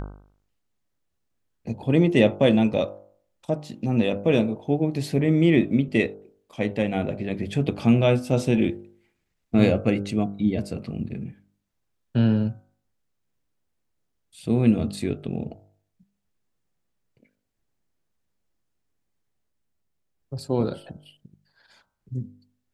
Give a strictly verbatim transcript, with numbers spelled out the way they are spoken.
えこれ見てやっぱりなんか、価値、なんだ、やっぱりなんか広告ってそれ見る、見て買いたいなだけじゃなくて、ちょっと考えさせるのがやっぱり一番いいやつだと思うんだよね。うん。そういうのは強いと思う。そうそうだね。そう。